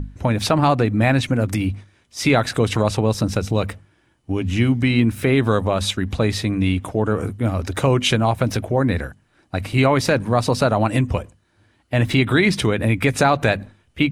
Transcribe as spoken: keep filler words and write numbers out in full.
point. If somehow the management of the Seahawks goes to Russell Wilson and says, look, would you be in favor of us replacing the quarter, you know, the coach and offensive coordinator? Like he always said, Russell said, I want input. And if he agrees to it and it gets out that